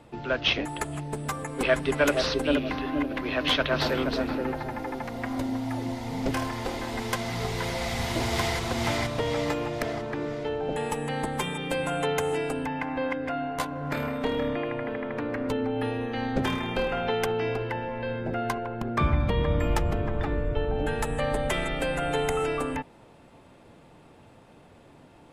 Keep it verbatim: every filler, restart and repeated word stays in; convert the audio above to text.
bloodshed. We have developed speed. We have shut ourselves in.